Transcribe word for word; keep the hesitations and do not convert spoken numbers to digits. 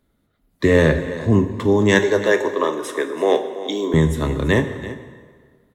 で、本当にありがたいことなんですけれども、いい面さんがね、